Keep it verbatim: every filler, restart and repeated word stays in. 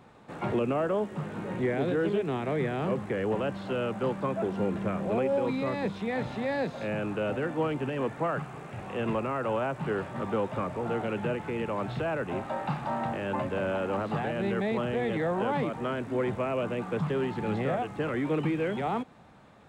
Leonardo? Yeah, New that's Leonardo, yeah. Okay, well, that's uh, Bill Kunkel's hometown. The oh, late Bill yes, Kunkel. yes, yes. And uh, they're going to name a park in Leonardo after uh, Bill Kunkel. They're going to dedicate it on Saturday, and uh, they'll have Saturday, a band there May playing third, at uh, right. about nine forty-five. I think festivities are going to start yep. at ten. Are you going to be there? Yeah. I'm